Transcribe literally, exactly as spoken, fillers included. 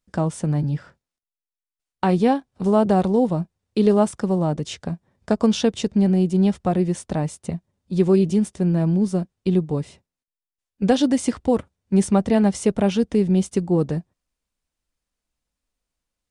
кался на них. А я, Влада Орлова, или ласково Ладочка, как он шепчет мне наедине в порыве страсти, его единственная муза и любовь. Даже до сих пор, несмотря на все прожитые вместе годы,